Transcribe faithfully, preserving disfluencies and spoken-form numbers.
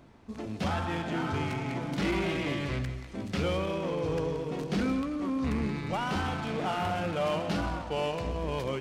Why did you leave me blue? Blue? Why do I long for